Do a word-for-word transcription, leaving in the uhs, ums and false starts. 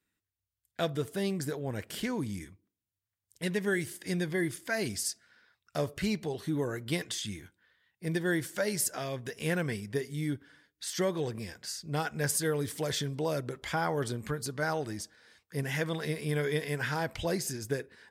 of the things that want to kill you, in the very, in the very face of people who are against you, in the very face of the enemy that you struggle against, not necessarily flesh and blood, but powers and principalities in heavenly, you know, in, in high places that,